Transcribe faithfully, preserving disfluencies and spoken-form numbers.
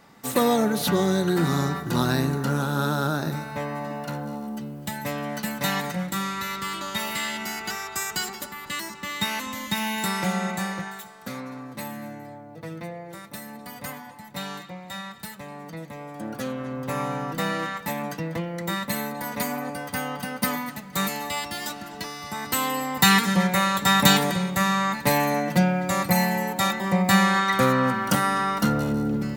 for the spoiling of my ride.